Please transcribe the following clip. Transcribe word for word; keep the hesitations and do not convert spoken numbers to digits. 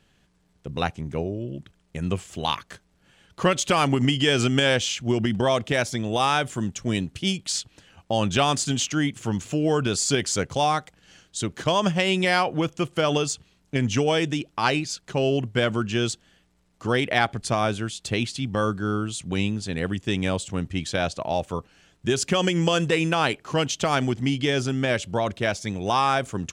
The black and gold in the flock. Crunch Time with Miguez and Mesh will be broadcasting live from Twin Peaks on Johnston Street from four to six o'clock. So come hang out with the fellas. Enjoy the ice-cold beverages, great appetizers, tasty burgers, wings, and everything else Twin Peaks has to offer. This coming Monday night, Crunch Time with Miguez and Mesh broadcasting live from